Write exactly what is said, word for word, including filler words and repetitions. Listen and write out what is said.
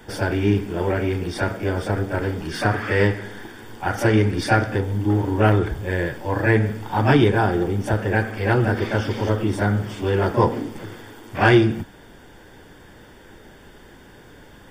Zari, laborarien gizartea, basarritaren gizarte, hartzaien gizarte mundu rural eh, horren amaiera edo bintzaterak eraldaketa suposatu izan zuelako. Bai,